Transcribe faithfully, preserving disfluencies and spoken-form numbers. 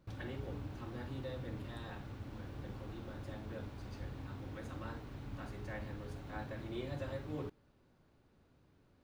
อันนี้ผมทำหน้าที่ได้เป็นแค่เหมือนเป็นคนที่มาแจ้งเรื่องเฉยๆนะครับผมไม่สามารถตัดสินใจแทนบริษัทได้แต่ทีนี้ถ้าจะให้พูด